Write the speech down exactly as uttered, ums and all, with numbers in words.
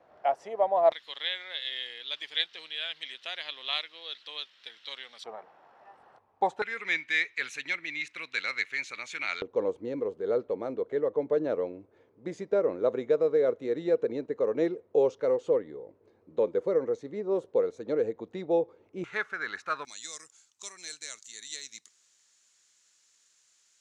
Así vamos a recorrer eh, las diferentes unidades militares a lo largo de todo el territorio nacional. Posteriormente, el señor ministro de la Defensa Nacional, con los miembros del alto mando que lo acompañaron, visitaron la Brigada de Artillería Teniente Coronel Óscar Osorio, donde fueron recibidos por el señor Ejecutivo y jefe del Estado Mayor, Coronel de Artillería y Diplomacia.